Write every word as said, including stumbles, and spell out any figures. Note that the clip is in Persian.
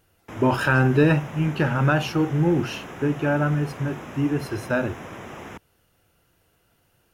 با خنده این که همش شد موش فکر کردم اسمت دیو سه سره